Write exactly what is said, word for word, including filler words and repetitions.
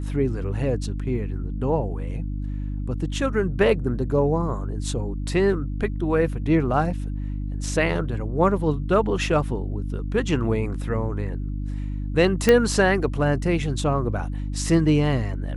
Three little heads appeared in the doorway, but the children begged them to go on, and so Tim picked away for dear life, and Sam did a wonderful double shuffle with the pigeon wing thrown in. Then Tim sang the plantation song about Cindy Ann that